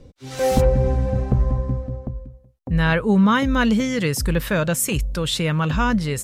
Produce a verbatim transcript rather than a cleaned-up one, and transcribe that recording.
När Omay Malhiri skulle föda sitt och Shemal Hajis